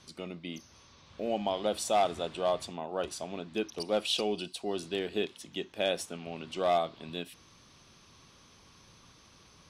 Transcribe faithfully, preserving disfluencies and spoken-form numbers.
is going to be on my left side as I drive to my right. So I'm going to dip the left shoulder towards their hip to get past them on the drive, and then